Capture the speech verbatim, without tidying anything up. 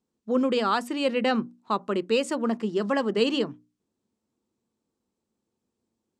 உன்னுடைய ஆசிரியரிடம் அப்படி பேச உனக்கு எவ்வளவு தைரியம்?